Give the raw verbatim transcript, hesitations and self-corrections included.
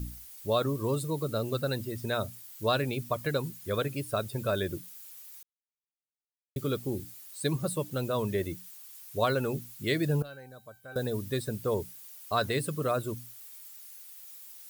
వారు రోజుకొక దొంగతనం చేసినా వారిని పట్టడం ఎవరికీ సాధ్యం కాలేదు. సైనికులకు సింహస్వప్నంగా ఉండేది. వాళ్లను ఏ విధంగానైనా పట్టాలనే ఉద్దేశంతో ఆ దేశపు రాజు